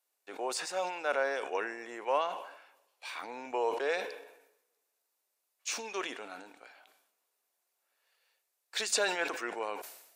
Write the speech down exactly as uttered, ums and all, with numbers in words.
그리고 세상 나라의 원리와 방법에 충돌이 일어나는 거예요. 크리스찬임에도 불구하고